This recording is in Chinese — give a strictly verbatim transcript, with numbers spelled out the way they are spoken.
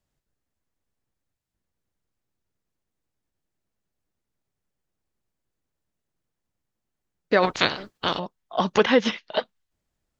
标准啊，哦，不太清。